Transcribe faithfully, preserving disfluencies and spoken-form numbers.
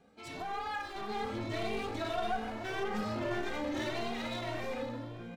Danger.